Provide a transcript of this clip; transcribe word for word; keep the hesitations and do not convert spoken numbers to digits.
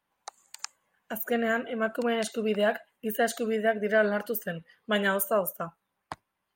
Azkenean, emakumeen eskubideak giza eskubideak direla onartu zen, baina ozta-ozta.